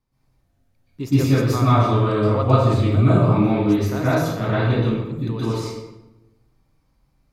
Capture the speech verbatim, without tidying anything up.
Після виснажливої роботи з людьми вам мовою стрес переглядом відосів.